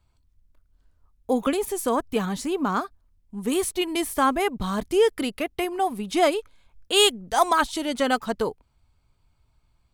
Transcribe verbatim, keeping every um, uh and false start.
ઓગણીસસો ત્યાશીમાં West Indies સામે ભારતીય ક્રિકેટ ટીમનો વિજય એકદમ આશ્ચર્યજનક હતો!